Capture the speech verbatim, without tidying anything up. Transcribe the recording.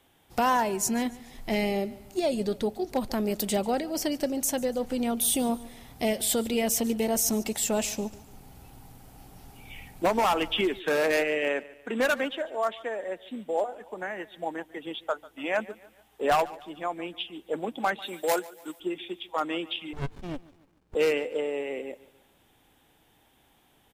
pais, né? É, e aí, doutor, o comportamento de agora, eu gostaria também de saber da opinião do senhor é, sobre essa liberação, o que, que o senhor achou? Vamos lá, Letícia. É, primeiramente, eu acho que é, é simbólico, né, esse momento que a gente está vivendo. É algo que realmente é muito mais simbólico do que efetivamente é, é,